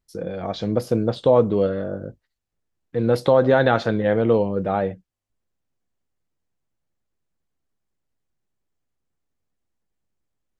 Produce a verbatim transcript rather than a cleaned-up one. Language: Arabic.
آه، عشان بس الناس تقعد والناس تقعد يعني عشان يعملوا دعاية.